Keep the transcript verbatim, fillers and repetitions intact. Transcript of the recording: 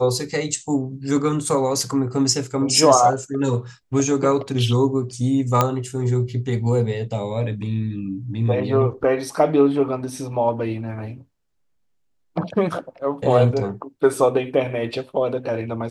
só que aí, tipo, jogando só LoL, eu comecei a ficar muito estressado. Eu Enjoar. falei, não, vou jogar outro jogo aqui. Valorant foi um jogo que pegou, é bem da hora, é bem, bem Perde, maneiro. o- perde os cabelos jogando esses mob aí, né, velho? É É, foda. então. O pessoal da internet é foda, cara. Ainda mais